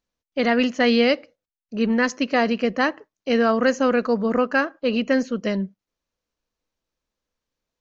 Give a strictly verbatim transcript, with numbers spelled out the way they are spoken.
Erabiltzaileek gimnastika ariketak edo aurrez aurreko borroka egiten zuten.